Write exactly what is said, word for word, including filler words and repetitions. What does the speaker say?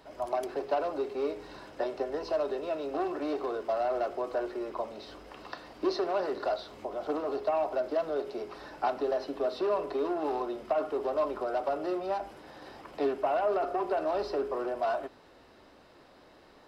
Nos manifestaron de que la Intendencia no tenía ningún riesgo de pagar la cuota del fideicomiso. Y ese no es el caso, porque nosotros lo que estábamos planteando es que ante la situación que hubo de impacto económico de la pandemia, el pagar la cuota no es el problema.